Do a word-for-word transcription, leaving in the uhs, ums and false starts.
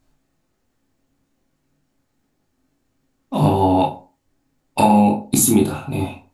어, 어, 있습니다. 네.